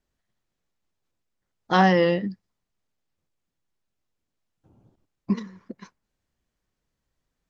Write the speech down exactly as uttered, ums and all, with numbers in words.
Ah, é.